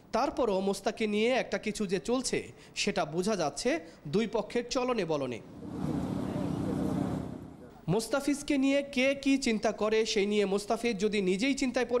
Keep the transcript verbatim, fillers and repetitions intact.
তারপরও মোস্তাককে নিয়ে একটা কিছু যে চলছে সেটা বোঝা যাচ্ছে দুই পক্ষের চলনে বলনে। মোস্তাফিজকে নিয়ে কে কি চিন্তা করে সেই নিয়ে মোস্তাফিজ যদি নিজেই চিন্তায়